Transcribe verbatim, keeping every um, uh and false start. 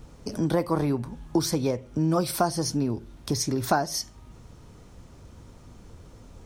Reco riu: ocellet, no hi faces niu, que si l'hi fas...